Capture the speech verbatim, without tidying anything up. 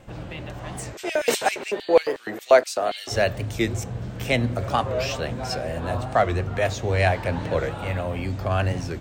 There's a big difference. Yeah, I think what it reflects on is that the kids can accomplish things, and that's probably the best way I can put it. You know, UConn is a